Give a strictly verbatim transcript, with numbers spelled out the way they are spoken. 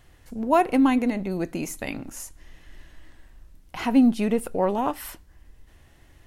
What am I going to do with these things? Having Judith Orloff